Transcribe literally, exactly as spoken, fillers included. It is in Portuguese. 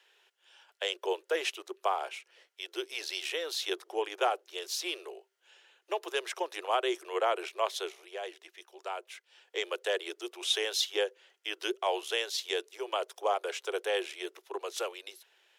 Em contexto de paz e de exigência de qualidade de ensino, não podemos continuar a ignorar as nossas reais dificuldades em matéria de docência e de ausência de uma adequada estratégia de formação inicial.